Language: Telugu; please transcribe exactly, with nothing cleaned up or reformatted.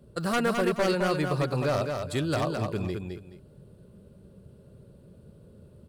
ప్రధాన పరిపాలనా విభాగంగా జిల్లా ఉంటుంది.